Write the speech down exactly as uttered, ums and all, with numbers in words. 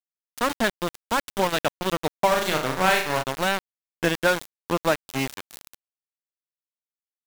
sometimes looks much more like a political party on the right or on the left than it does look like Jesus.